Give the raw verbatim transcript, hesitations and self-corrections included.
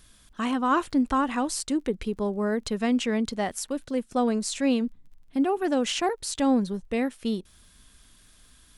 I have often thought how stupid people were to venture into that swiftly flowing stream and over those sharp stones with bare feet.